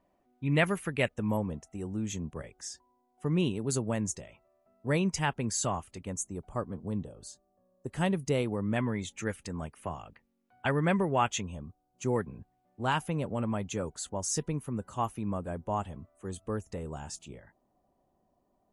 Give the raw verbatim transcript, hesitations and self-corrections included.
You never forget the moment the illusion breaks. For me, it was a Wednesday. Rain tapping soft against the apartment windows. The kind of day where memories drift in like fog. I remember watching him, Jordan, laughing at one of my jokes while sipping from the coffee mug I bought him for his birthday last year.